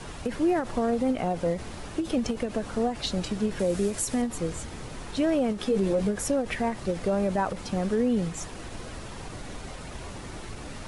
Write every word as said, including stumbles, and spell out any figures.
If we are poorer than ever, we can take up a collection to defray the expenses. Julia and Kitty would look so attractive going about with tambourines.